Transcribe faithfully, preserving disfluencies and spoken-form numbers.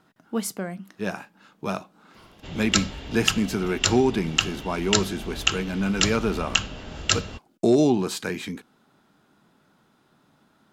Whispering. Yeah, well, maybe listening to the recordings is why yours is whispering and none of the others are. But all the station